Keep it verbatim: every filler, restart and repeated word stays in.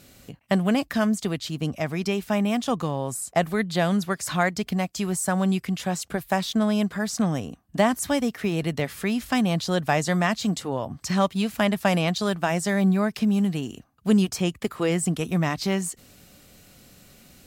And when it comes to achieving everyday financial goals, Edward Jones works hard to connect you with someone you can trust professionally and personally. That's why they created their free financial advisor matching tool to help you find a financial advisor in your community. When you take the quiz and get your matches,